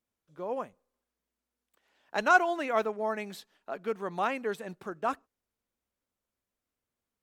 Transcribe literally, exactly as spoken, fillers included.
going. And not only are the warnings uh, good reminders and productive,